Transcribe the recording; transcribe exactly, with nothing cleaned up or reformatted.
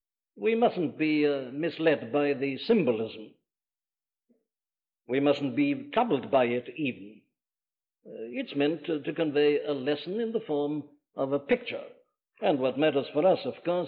We mustn't be uh, misled by the symbolism. We mustn't be troubled by it even. Uh, it's meant to, to convey a lesson in the form of a picture. And what matters for us, of course,